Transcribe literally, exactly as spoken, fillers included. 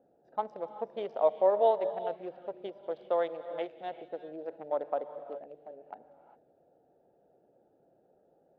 This concept of cookies are horrible. You cannot use cookies for storing information because the user can modify the cookie at any point in time.